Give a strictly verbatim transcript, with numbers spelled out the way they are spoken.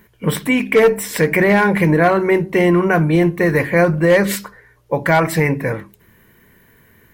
Los tickets se crean generalmente en un ambiente de helpdesk o call center.